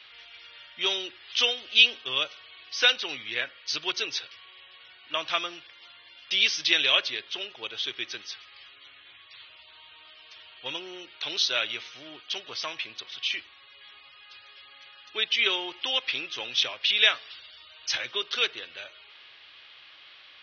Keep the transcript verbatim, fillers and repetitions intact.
用中英俄三种语言直播政策，让他们第一时间了解中国的税费政策。我们同时啊也服务中国商品走出去，为具有多品种、小批量、采购特点的